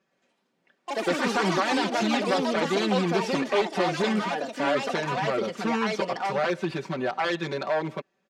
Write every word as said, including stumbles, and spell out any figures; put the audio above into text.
Das ist ein Weihnachtslied, was bei denen, die ein bisschen älter sind, ja, ich zähle mich mal dazu, so ab dreißig ist man ja alt in den Augen von